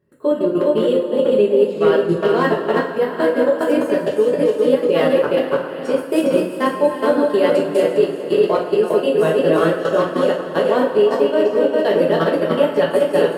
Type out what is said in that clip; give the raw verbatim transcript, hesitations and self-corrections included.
को दोनों की एक के विवाद विवाद व्यापक से संशोधित किया गया है, जिससे हिंसा को कम किया जा सके और इसके बड़े ग्रांट और पेशेवर का निर्माण किया जा सके।